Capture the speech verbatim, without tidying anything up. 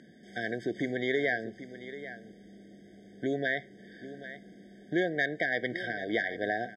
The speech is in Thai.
อ่านหนังสือพิมพ์วันนี้หรือยังพิมพ์วันนี้หรือยังรู้ไหมรู้ไหมเรื่องนั้นกลายเป็นข่าวใหญ่ไปแล้ว